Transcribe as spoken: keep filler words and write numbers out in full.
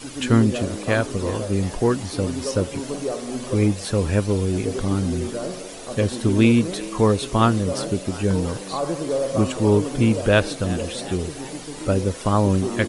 Turn to the capital, the importance of the subject weighed so heavily upon me as to lead to correspondence with the generals, which will be best understood by the following